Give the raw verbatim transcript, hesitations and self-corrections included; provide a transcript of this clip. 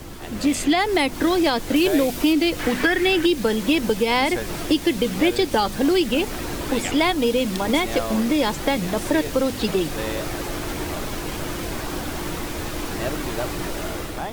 जिसलै मैट्रो यात्री लोकें दे उतरने गी बलगे बगैर इक डिब्बे च दाखल होई गे उसलै मेरे मनै च उं'दे आस्तै नफरत भरोची गेई।